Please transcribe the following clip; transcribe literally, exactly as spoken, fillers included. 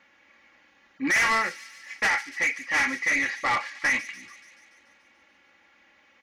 Never stop to take the time to tell your spouse thank you.